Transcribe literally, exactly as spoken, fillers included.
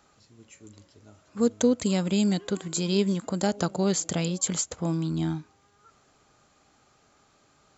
вот тут я время тут в деревне куда такое строительство у меня